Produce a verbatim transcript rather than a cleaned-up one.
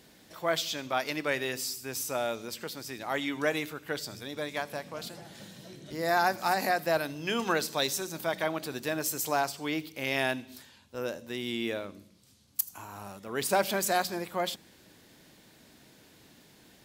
Question by anybody this this uh, this Christmas season. Are you ready for Christmas? Anybody got that question? Yeah, I've, I had that in numerous places. In fact, I went to the dentist this last week, and the the um, uh, the receptionist asked me the question.